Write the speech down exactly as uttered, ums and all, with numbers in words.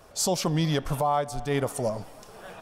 social media provides a data flow.